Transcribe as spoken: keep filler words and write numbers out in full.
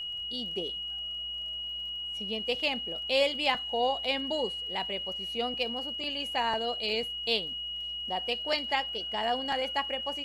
y de. Siguiente ejemplo. Él viajó en bus. La preposición que hemos utilizado es en. Date cuenta que cada una de estas preposiciones